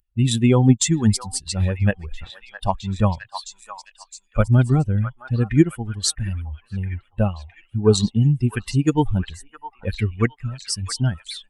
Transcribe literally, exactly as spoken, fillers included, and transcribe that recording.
These are the only two instances I have met with talking dogs. But my brother had a beautiful little spaniel named Doll, who was an indefatigable hunter after woodcocks and snipes.